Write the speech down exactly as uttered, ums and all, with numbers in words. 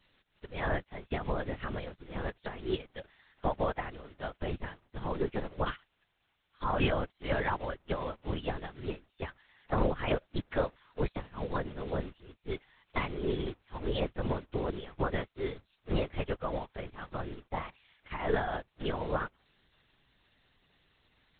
怎么样的呈现，或者是他们有怎么样的专业的 logo， 大家就的非常，然后我就觉得哇，好有趣，让我有了不一样的面向。然后我还有一个我想要问的问题是，在你从业这么多年，或者是你也可以就跟我分享说你在开了牛郎